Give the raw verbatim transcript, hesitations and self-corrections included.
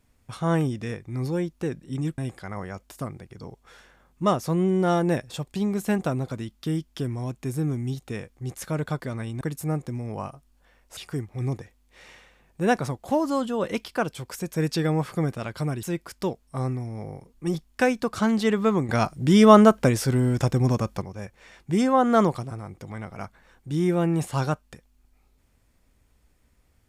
範囲で覗いていないかなをやってたんだけど、まあそんなねショッピングセンターの中で一軒一軒回って全部見て見つかる確率なんてもんは低いもので、でなんかそう構造上駅から直接すれ違いも含めたらかなり行くとあのー、いっかいと感じる部分が ビーワン だったりする建物だったので ビーワン なのかななんて思いながら ビーワン に下がって